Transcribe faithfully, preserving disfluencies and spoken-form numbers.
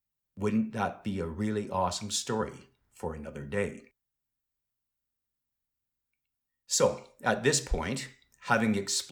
Wouldn't that be a really awesome story for another day? So, at this point, having explored